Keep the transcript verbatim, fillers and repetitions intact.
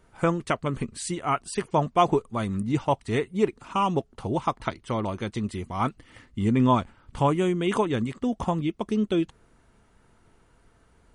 向習近平施壓，釋放包括維吾爾學者伊力哈木土克提在內嘅政治犯。而另外，台裔美國人亦都抗議北京對